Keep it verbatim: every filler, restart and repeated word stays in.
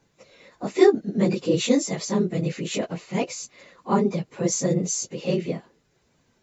A few medications have some beneficial effects on the person's behavior.